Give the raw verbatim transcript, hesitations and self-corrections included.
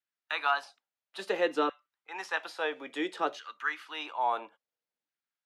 Hey guys, just a heads up, in this episode we do touch briefly on